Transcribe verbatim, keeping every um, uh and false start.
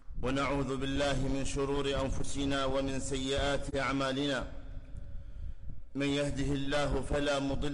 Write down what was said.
ونعوذ بالله من شرور أنفسنا ومن سيئات أعمالنا. من يهده الله فلا مضل